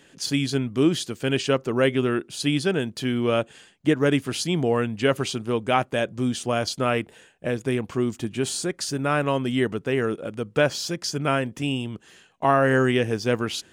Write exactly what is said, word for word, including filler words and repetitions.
season boost to finish up the regular season and to uh, get ready for Seymour. And Jeffersonville got that boost last night as they improved to just six and nine on the year. But they are the best six and nine team our area has ever seen.